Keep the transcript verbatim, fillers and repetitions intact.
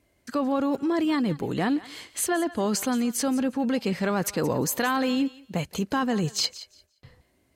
Govoru Marijane Buljan s veleposlanicom Republike Hrvatske u Australiji Beti Pavelić.